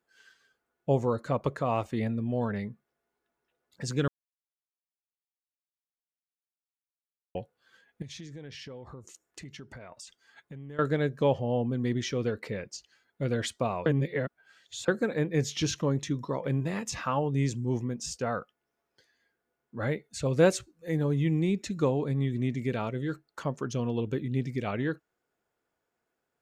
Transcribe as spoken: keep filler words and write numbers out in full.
over a cup of coffee in the morning is going to, and she's going to show her teacher pals, and they're going to go home and maybe show their kids or their spouse in the air. So they're going to, and it's just going to grow. And that's how these movements start, right? So that's, you know, you need to go and you need to get out of your comfort zone a little bit. You need to get out of your